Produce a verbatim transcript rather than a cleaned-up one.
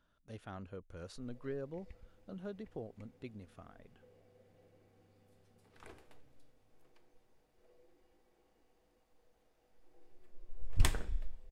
They found her person agreeable, and her deportment dignified.